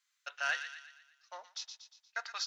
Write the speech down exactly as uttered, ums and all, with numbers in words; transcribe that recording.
Bataille trente quatre cents.